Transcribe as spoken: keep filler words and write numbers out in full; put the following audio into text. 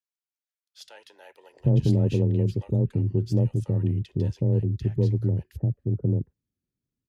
State-enabling legislation gives local governments the authority to designate tax increment.